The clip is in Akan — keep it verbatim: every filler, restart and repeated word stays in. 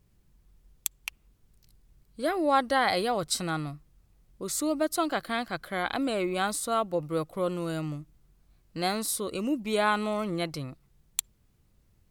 Yɛnwoa da a ɛyɛ ɔkyena no, osuo bɛtɔ nkakrankakra ama awia nso abɔ berɛ korɔ no ara mu, nanso emu biara ano nyɛ den.